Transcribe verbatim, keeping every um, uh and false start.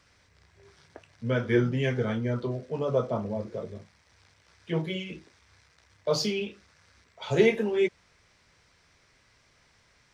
मैं दिल दीआं गहराइयां तो उन्हां दा धन्नवाद करदा, क्योंकि असीं हरेक नूं